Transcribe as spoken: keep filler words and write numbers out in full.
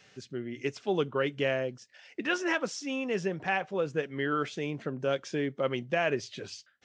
this movie. It's full of great gags. It doesn't have a scene as impactful as that mirror scene from Duck Soup. I mean, that is just